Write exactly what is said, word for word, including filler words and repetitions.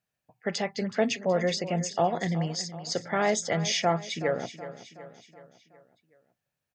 protecting French borders against all enemies, surprised and shocked Europe.